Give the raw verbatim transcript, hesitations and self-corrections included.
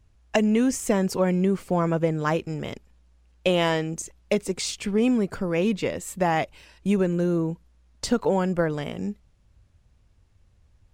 a new sense or a new form of enlightenment. And it's extremely courageous that you and Lou took on Berlin